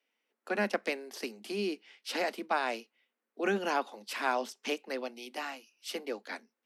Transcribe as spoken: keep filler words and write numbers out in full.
ก็น่าจะเป็นสิ่งที่ใช้อธิบายเรื่องราวของชาร์ลส์เพกในวันนี้ได้เช่นเดียวกัน